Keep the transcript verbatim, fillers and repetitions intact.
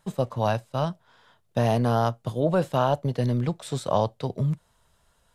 Verkäufer bei einer Probefahrt mit einem Luxusauto um